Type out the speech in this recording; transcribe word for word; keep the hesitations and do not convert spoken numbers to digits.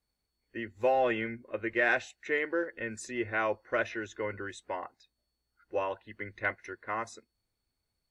the volume of the gas chamber and see how pressure is going to respond while keeping temperature constant.